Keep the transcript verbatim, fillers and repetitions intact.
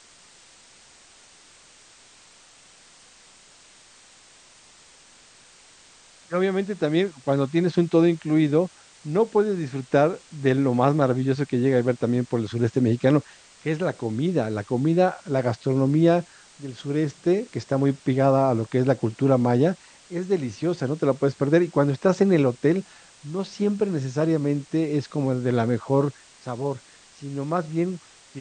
Y obviamente también cuando tienes un todo incluido, no puedes disfrutar de lo más maravilloso que llega a ver también por el sureste mexicano, que es la comida, la comida, la gastronomía del sureste, que está muy pegada a lo que es la cultura maya, es deliciosa, no te la puedes perder. Y cuando estás en el hotel, no siempre necesariamente es como el de la mejor sabor, sino más bien